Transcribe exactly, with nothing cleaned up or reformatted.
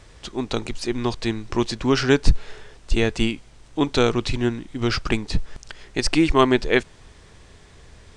Und dann gibt es eben noch den Prozedurschritt, der die Unterroutinen überspringt. Jetzt gehe ich mal mit F